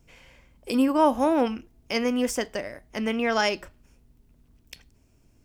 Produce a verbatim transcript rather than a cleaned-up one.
And you go home and then you sit there and then you're like,